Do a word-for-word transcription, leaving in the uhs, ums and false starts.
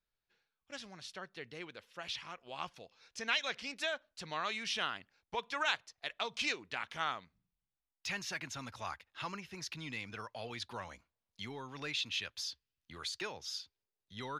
Who doesn't want to start their day with a fresh, hot waffle? Tonight, La Quinta, tomorrow you shine. Book direct at L Q dot com. Ten seconds on the clock. How many things can you name that are always growing? Your relationships, your skills, your